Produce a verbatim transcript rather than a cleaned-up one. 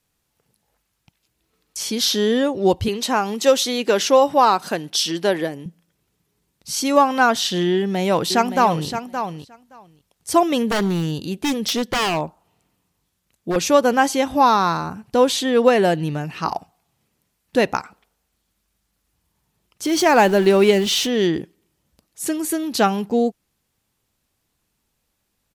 其实我平常就是一个说话很直的人，希望那时没有伤到你。聪明的你一定知道，我说的那些话都是为了你们好，对吧？接下来的留言是森森长菇。